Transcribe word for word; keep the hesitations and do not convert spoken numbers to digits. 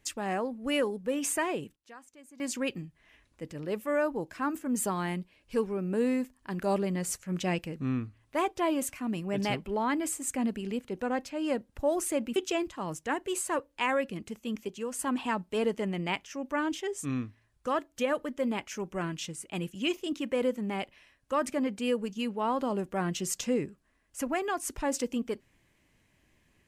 Israel will be saved, just as it is written. The deliverer will come from Zion. He'll remove ungodliness from Jacob. Mm. That day is coming when it's that a- blindness is going to be lifted. But I tell you, Paul said, you Gentiles, don't be so arrogant to think that you're somehow better than the natural branches. Mm. God dealt with the natural branches. And if you think you're better than that, God's going to deal with you wild olive branches too. So we're not supposed to think that